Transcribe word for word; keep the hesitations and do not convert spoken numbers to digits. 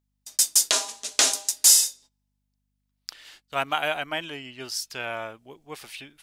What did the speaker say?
So I, I mainly used uh, with a few